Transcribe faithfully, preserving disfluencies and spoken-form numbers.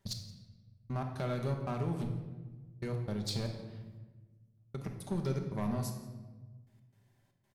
Marka Lego ma również w tej ofercie do klocków dedykowano